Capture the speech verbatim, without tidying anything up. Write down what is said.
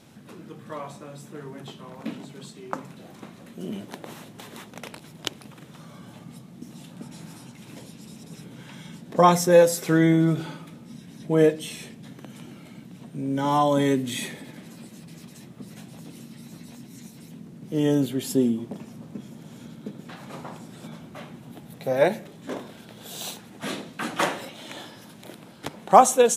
The process through which knowledge is received. Hmm. Process through which knowledge is received. Okay. Process